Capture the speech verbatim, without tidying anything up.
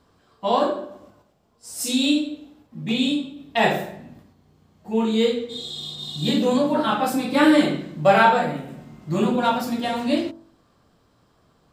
और C B F कोण, ये ये दोनों कोण आपस में क्या हैं, बराबर हैं। दोनों कोण आपस में क्या होंगे,